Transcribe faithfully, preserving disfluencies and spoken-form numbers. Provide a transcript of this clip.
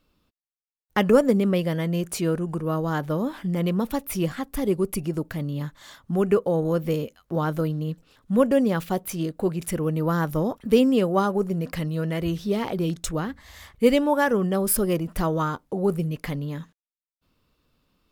Andũ othe nĩ maigananĩtio rungu rwa watho na nĩ mabatiĩ hatarĩ gũtigithũkania mũndũ o wothe watho-inĩ. Mũndũ nĩ abatiĩ kũgitĩrwo nĩ watho thĩinĩ wa gũthinĩkanio na rĩhia rĩa itua rĩrĩ mũgarũ na ũcogeri ta wa gũthinĩkania.